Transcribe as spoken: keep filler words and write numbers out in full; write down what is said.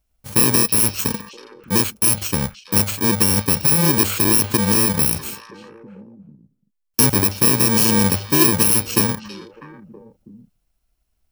Further actions. This action makes the bank continue to serve the mailbox. Over the further name in the field action,